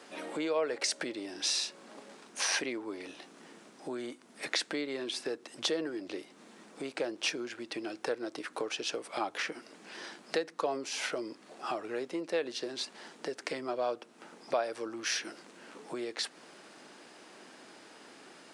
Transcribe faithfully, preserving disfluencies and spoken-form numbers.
We all experience free will. We experience that genuinely we can choose between alternative courses of action. That comes from our great intelligence that came about by evolution. We experience